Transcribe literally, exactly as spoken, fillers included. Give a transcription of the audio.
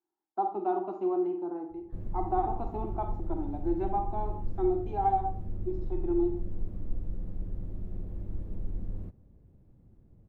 तब तो दारू का सेवन नहीं कर रहे थे। आप दारू का सेवन कब से करने लगे? जब आपका संगति आया इस क्षेत्र में।